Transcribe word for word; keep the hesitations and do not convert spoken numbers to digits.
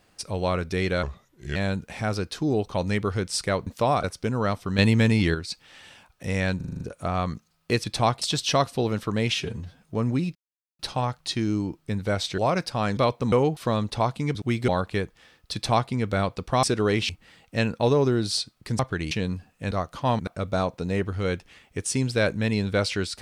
a lot of data yeah. and has a tool called Neighborhood Scout and Thought. It's been around for many, many years. And um, it's a talk, it's just chock full of information. When we talk to investors, a lot of times about the go from talking about we go market to talking about the consideration. And although there's property and .com about the neighborhood, it seems that many investors